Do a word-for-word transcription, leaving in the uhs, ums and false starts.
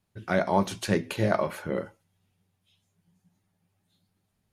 I ought to take care of her.